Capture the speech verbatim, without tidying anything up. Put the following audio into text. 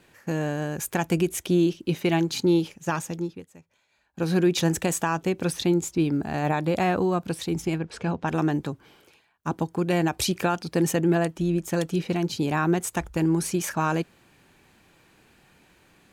strategických i finančních zásadních věcech rozhodují členské státy prostřednictvím Rady E U a prostřednictvím Evropského parlamentu. A pokud je například ten sedmiletý, víceletý finanční rámec, tak ten musí schválit